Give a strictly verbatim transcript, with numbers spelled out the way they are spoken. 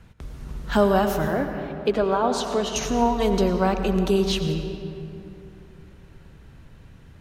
However, it allows for strong and direct engagement.